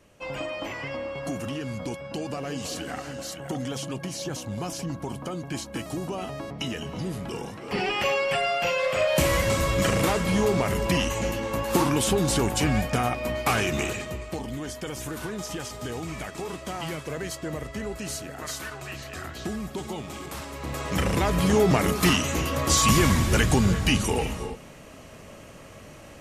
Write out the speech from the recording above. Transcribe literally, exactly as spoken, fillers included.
Cubriendo toda la isla, con las noticias más importantes de Cuba y el mundo. Radio Martí, por los once ochenta A M. Por nuestras frecuencias de onda corta y a través de martí noticias punto com. Radio Martí, siempre contigo.